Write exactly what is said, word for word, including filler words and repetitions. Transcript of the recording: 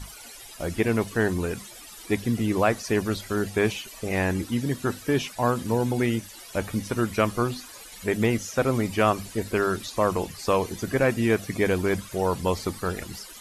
uh, get an aquarium lid. They can be lifesavers for your fish, and even if your fish aren't normally uh, considered jumpers, they may suddenly jump if they're startled. So it's a good idea to get a lid for most aquariums.